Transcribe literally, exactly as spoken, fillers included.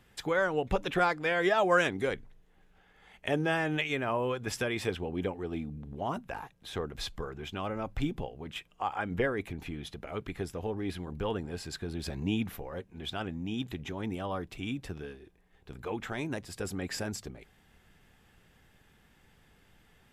Square, and we'll put the track there. Yeah, we're in. Good. And then, you know, the study says, well, we don't really want that sort of spur. There's not enough people, which I'm very confused about, because the whole reason we're building this is because there's a need for it. And there's not a need to join the L R T to the to the GO train. That just doesn't make sense to me.